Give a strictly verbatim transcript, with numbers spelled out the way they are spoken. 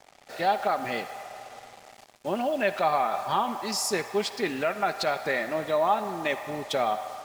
क्या काम है? उन्होंने कहा, हम इससे कुश्ती लड़ना चाहते हैं। नौजवान ने पूछा,